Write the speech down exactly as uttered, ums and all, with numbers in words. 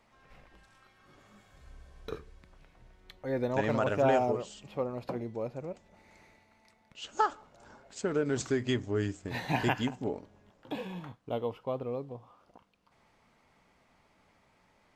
Oye, tenemos que negociar sobre nuestro equipo de server. Sobre nuestro equipo, dice. ¿Qué equipo? Black Ops cuatro, loco.